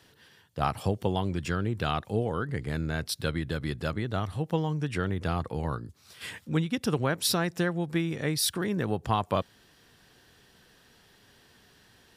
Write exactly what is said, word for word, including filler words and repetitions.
hope along the journey dot org. Again, that's w w w dot hope along the journey dot org. When you get to the website, there will be a screen that will pop up.